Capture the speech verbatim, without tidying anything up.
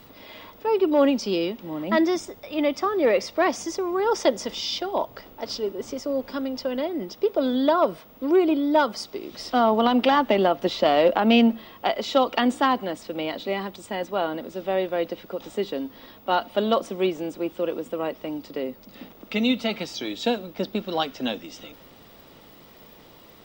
Very good morning to you. Good morning. And as you know, Tanya expressed, there's a real sense of shock, actually, that this is all coming to an end. People love, really love Spooks. Oh, well, I'm glad they love the show. I mean, uh, shock and sadness for me, actually, I have to say as well, and it was a very, very difficult decision. But for lots of reasons, we thought it was the right thing to do. Can you take us through, so because people like to know these things?